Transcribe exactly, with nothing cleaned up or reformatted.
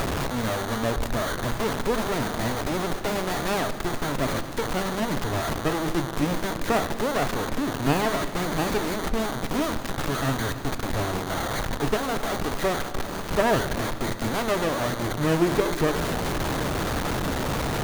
you know, when they start. Like, it was good wins, man. Even saying that now, it still sounds like a shit ton of money to us. But it was a decent truck. Still that's what it is. Now, that thing had an instant hit for under sixty thousand dollars. It's almost like the truck started at fifty. I know they'll argue, well, we've got trucks